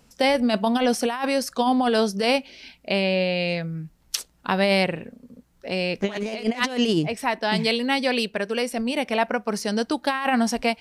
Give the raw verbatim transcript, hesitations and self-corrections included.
usted me ponga los labios como los de, eh, a ver... Eh, Angelina Jolie. Exacto, Angelina Jolie, pero tú le dices, mira, que la proporción de tu cara, no sé qué,